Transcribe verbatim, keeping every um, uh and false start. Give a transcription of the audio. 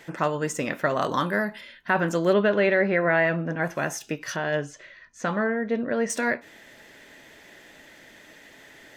probably seeing it for a lot longer. Happens a little bit later here where I am in the Northwest because summer didn't really start.